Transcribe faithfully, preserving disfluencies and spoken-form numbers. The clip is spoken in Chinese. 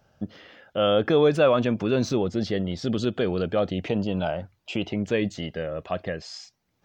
呃，各位在完全不认识我之前，你是不是被我的标题骗进来去听这一集的 podcast？